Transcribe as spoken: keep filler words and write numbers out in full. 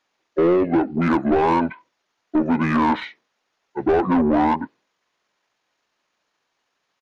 all that we have learned over the years about your word